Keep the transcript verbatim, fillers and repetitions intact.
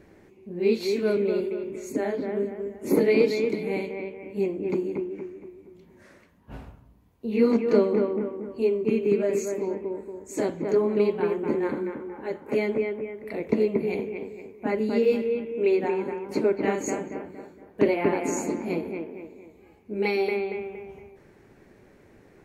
विश्व में सर्वश्रेष्ठ है हिंदी। यूँ तो हिंदी दिवस को शब्दों में बांधना अत्यंत कठिन है, पर ये मेरा छोटा सा प्रयास है। मैं